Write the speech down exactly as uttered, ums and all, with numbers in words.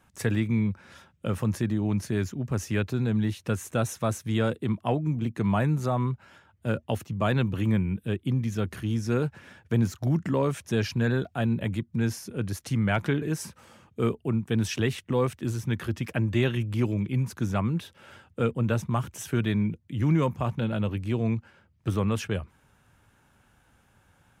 Zerlegen von C D U und C S U passierte, nämlich dass das, was wir im Augenblick gemeinsam auf die Beine bringen in dieser Krise, wenn es gut läuft, sehr schnell ein Ergebnis des Team Merkel ist. Und wenn es schlecht läuft, ist es eine Kritik an der Regierung insgesamt. Und das macht es für den Juniorpartner in einer Regierung besonders schwer.